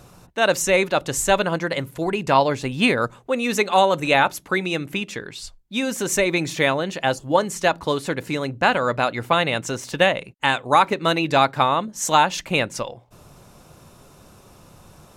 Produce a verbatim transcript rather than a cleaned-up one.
that have saved up to seven hundred forty dollars a year when using all of the app's premium features. Use the Savings Challenge as one step closer to feeling better about your finances today at rocketmoney.com slash cancel.